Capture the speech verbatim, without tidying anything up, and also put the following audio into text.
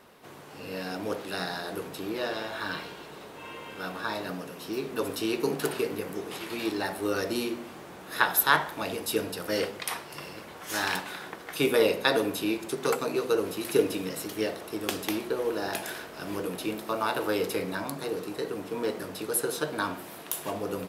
Một là đồng chí Hải và hai là một đồng chí đồng chí cũng thực hiện nhiệm vụ chỉ huy là vừa đi khảo sát ngoài hiện trường trở về, và khi về các đồng chí chúng tôi có yêu cầu đồng chí trường trình lại sự việc thì đồng chí kêu là một đồng chí có nói là về trời nắng thay đổi tính chất, đồng chí mệt, đồng chí có sơ suất nằm, và một đồng